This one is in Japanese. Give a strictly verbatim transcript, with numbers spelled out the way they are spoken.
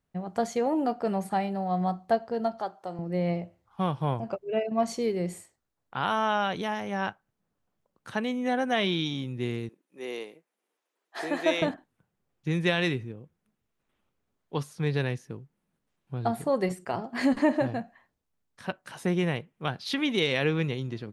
私、音楽の才能は全くなかったので、はあはなんか羨ましいです。あ。ああ、いやいや、金にならないんで、ね、全然、全然あれですよ。おすすめじゃないですよ。マジあ、で。そうですか？はい。か、稼げない。まあ、趣味でやる分にはいいんでしょう